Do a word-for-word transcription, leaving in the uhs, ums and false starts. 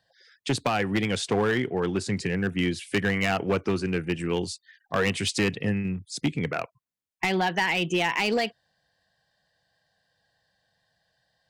just by reading a story or listening to interviews, figuring out what those individuals are interested in speaking about. I love that idea. I like